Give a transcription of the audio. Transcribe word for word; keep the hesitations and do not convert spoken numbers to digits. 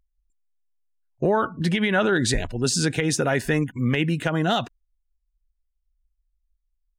Or to give you another example, this is a case that I think may be coming up.